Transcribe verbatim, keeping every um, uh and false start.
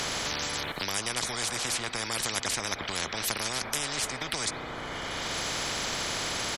Mañana jueves diecisiete de marzo en la Casa de la Cultura de Ponferrada, el Instituto de...